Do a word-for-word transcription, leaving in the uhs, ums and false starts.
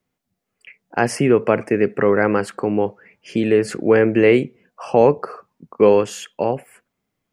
Ha sido parte de programas como "Giles Wembley", "Who Goes Off?